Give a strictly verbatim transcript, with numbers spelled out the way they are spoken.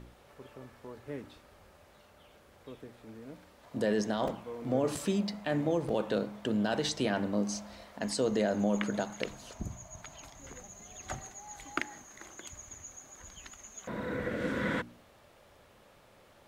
for hedge protection, you know. There is now more feed and more water to nourish the animals, and so they are more productive.